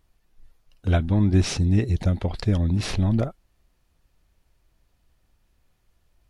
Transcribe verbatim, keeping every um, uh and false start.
La bande dessinée est importée en Islande.